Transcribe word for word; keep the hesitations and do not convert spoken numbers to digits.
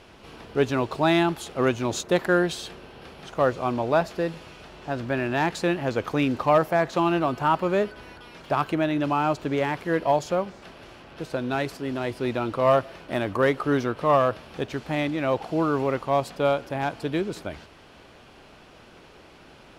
Original clamps, original stickers. This car is unmolested, hasn't been in an accident, has a clean Carfax on it on top of it, documenting the miles to be accurate also. Just a nicely, nicely done car, and a great cruiser car that you're paying, you know, a quarter of what it costs to, to, have, to do this thing.